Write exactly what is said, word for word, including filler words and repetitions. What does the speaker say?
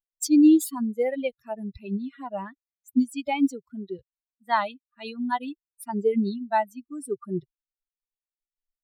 चीनी सानजेर लेखा रोंथायनि हारआ स्निजिदाइन जौखोन्दो, जाय हायुंआरि सानजेरनि बाजिगु जौखोन्दो।